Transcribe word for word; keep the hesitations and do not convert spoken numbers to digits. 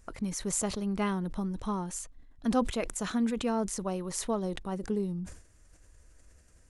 Darkness was settling down upon the pass, and objects a hundred yards away were swallowed by the gloom.